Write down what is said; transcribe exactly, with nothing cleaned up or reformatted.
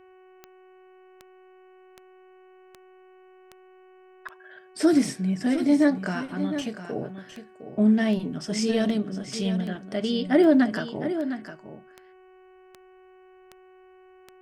そうですね。それでなんか、あの結構オンラインの シーアールエム のチームだったり、あるいはなんかこう、